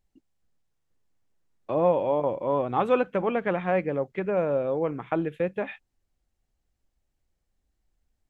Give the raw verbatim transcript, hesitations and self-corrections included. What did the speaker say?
اه اه اه انا عايز اقول لك، طب اقول لك على حاجه، لو كده هو المحل فاتح.